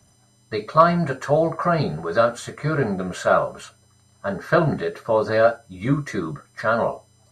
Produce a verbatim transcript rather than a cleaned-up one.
They climbed a tall crane without securing themselves and filmed it for their YouTube channel.